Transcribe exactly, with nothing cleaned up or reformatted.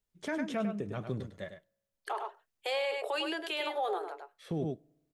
キャンキャンって鳴くんだって。あ、へえ、子犬系の方なんだ。そう。